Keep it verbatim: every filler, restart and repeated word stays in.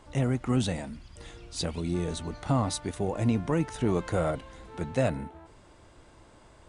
Eric Rosen. Several years would pass before any breakthrough occurred, but then